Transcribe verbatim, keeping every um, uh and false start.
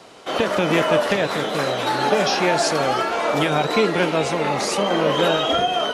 tetëdhjetë e tetë ndeshjes një harkim brenda zonës sonë dhe